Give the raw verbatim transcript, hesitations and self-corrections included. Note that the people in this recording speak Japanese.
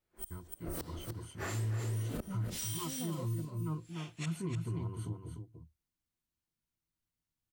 やっている場所ですよね。はい。まあ、でも、な、な、夏に行っても、あの、すごく、すごく